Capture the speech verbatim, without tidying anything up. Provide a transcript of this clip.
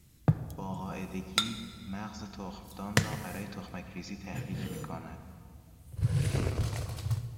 با قاعدگی مغز تخمدان را برای تخمک‌ریزی تحریک می‌کند.